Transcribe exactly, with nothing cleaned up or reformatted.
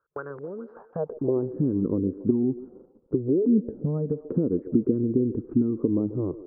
When I once had my hand on his door, the warm tide of courage began again to flow from my heart.